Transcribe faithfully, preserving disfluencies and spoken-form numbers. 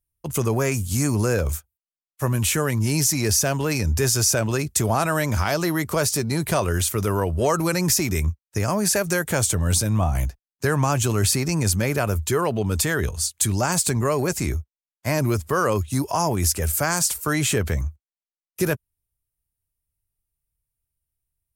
for the way you live. From ensuring easy assembly and disassembly to honoring highly requested new colors for their award-winning seating, they always have their customers in mind. Their modular seating is made out of durable materials to last and grow with you. And with Burrow, you always get fast, free shipping. Get a